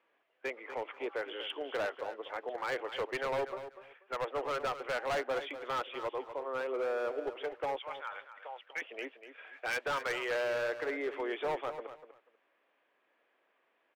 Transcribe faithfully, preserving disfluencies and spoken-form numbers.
denk ik gewoon verkeerd uit zijn schoen krijgt. Anders hij kon hem eigenlijk zo binnenlopen. En dat was nog inderdaad een vergelijkbare situatie, wat ook gewoon een hele uh, honderd procent kans was. Nou, die kans benut je niet. En daarmee uh, creëer je voor jezelf eigenlijk